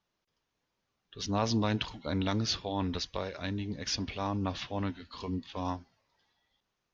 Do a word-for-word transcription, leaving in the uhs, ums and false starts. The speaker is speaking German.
Das Nasenbein trug ein langes Horn, das bei einigen Exemplaren nach vorne gekrümmt war.